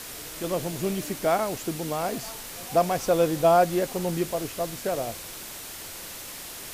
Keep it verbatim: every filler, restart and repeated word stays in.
que nós vamos unificar os tribunais, dar mais celeridade e economia para o Estado do Ceará.